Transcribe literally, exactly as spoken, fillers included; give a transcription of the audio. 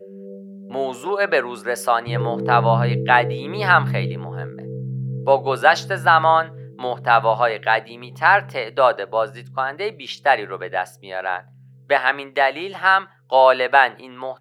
موضوع به روز رسانی محتواهای قدیمی هم خیلی مهمه. با گذشت زمان محتواهای قدیمی تر تعداد بازدید کننده بیشتری رو به دست میارن. به همین دلیل هم غالباً این محتوا